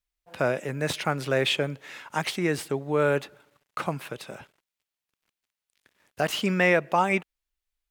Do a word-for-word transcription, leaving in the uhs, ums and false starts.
in this translation actually is the word comforter. That he may abide